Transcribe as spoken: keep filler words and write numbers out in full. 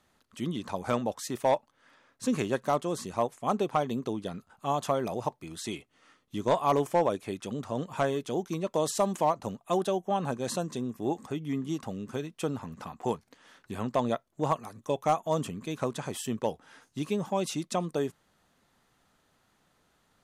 轉移投向莫斯科。星期日較早時候，反對派領導人阿塞紐克表示，如果亞努科維奇總統係組建一個深化同歐洲關係嘅新政府，佢願意同佢進行談判。而響當日，烏克蘭國家安全機構則係宣布，已經開始針對